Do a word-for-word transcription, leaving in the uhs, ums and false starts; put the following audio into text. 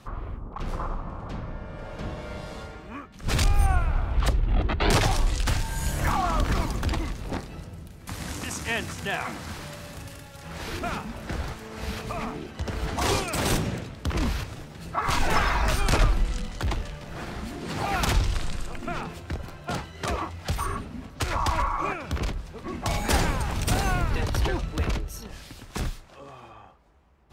This ends now.